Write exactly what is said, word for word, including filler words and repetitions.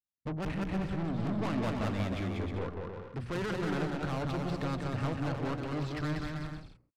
But what happens when you wind up on the injury report? The freighter for Medical College of Wisconsin Health Network is transferred.